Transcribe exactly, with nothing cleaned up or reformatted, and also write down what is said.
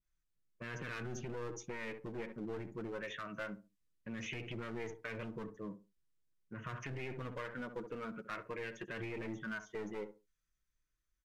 তাছাড়া রাজু ছিল হচ্ছে খুবই একটা গরিব পরিবারের সন্তান, সে কিভাবে স্ট্রাগল করতো, ফার্স্টের দিকে কোনো পড়াশোনা করতো না, তো তারপরে হচ্ছে তার রিয়েলাইজেশন আসছে যে